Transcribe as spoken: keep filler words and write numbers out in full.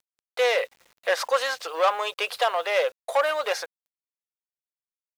少しずつ上向いてきたので、これをですね